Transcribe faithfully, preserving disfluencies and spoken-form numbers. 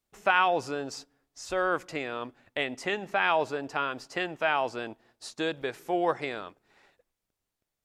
thousands served him, and ten thousand times ten thousand stood before him.